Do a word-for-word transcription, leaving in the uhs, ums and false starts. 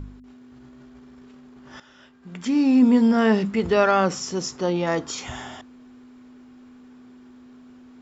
Где именно, пидорас, состоять?